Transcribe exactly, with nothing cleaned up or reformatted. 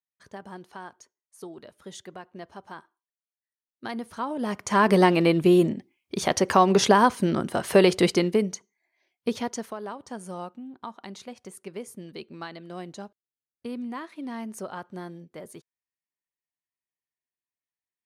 Achterbahnfahrt, so der frischgebackene Papa. Meine Frau lag tagelang in den Wehen. Ich hatte kaum geschlafen und war völlig durch den Wind. Ich hatte vor lauter Sorgen auch ein schlechtes Gewissen wegen meinem neuen Job. Im Nachhinein, so Adnan, der sich